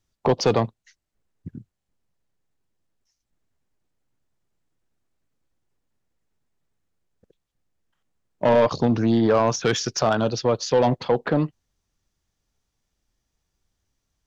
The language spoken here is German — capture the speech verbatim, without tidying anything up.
Gott sei Dank. Ach, und wie, ja, es höchste Zeit, ne? Das war jetzt so lang trocken.